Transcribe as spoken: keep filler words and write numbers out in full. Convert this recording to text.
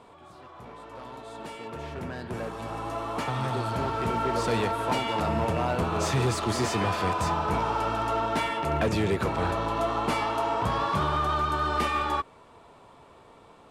Ah, ça y est. Ça y est, ce coup-ci, c'est ma fête. Adieu les copains.